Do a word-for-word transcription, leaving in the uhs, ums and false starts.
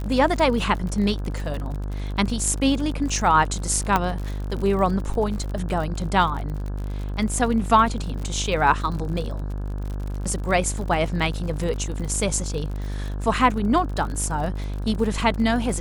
The other day we happened to meet the Colonel, and he speedily contrived to discover that we were on the point of going to dine, and so invited him to share our humble meal, as a graceful way of making a virtue of necessity, for had we not done so, he would have had no hesitation